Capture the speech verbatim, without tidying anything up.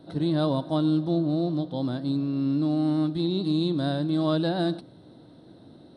كره وقلبه مطمئن بالإيمان ولكن